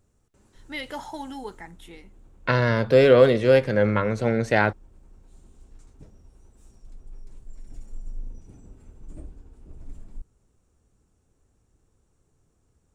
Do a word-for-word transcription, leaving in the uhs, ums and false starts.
没有一个后路的感觉。啊，对，然后你就会可能盲冲下。